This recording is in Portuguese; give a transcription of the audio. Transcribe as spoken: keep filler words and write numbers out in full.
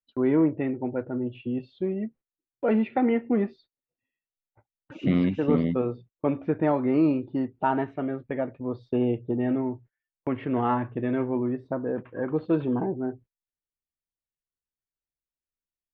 Eu entendo completamente isso e pô, a gente caminha com isso. Isso Sim, que é sim. gostoso. Quando você tem alguém que tá nessa mesma pegada que você, querendo continuar, querendo evoluir, sabe? É, é gostoso demais, né?